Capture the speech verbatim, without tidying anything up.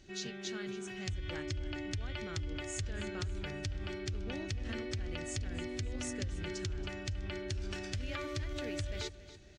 cheap Chinese peasant latte, white marble, stone bathroom, the wall, panel cladding, stone, floor skirting the tile. We are factory specialists.